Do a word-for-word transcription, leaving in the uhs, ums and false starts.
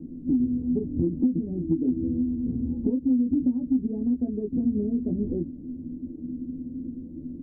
वो बिल्कुल भी नहीं की गई। कोर्ट ने ये भी कहा कि वियना कन्वेंशन में कहीं